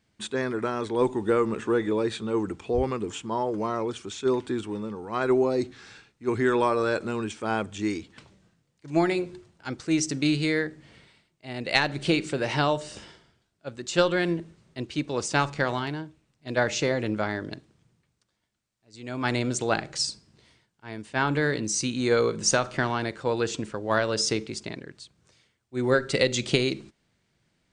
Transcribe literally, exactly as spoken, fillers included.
Standardize local government's regulation over deployment of small wireless facilities within a right-of-way. You'll hear a lot of that known as five G. Good morning. I'm pleased to be here and advocate for the health of the children and people of South Carolina and our shared environment. As you know, my name is Lex. I am founder and C E O of the South Carolina Coalition for Wireless Safety Standards. We work to educate